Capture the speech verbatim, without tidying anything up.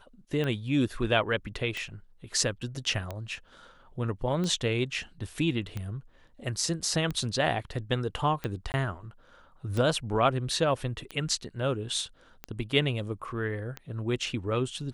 Then a youth without reputation accepted the challenge, went upon the stage, defeated him, and since Samson's act had been the talk of the town, thus brought himself into instant notice, the beginning of a career in which he rose to the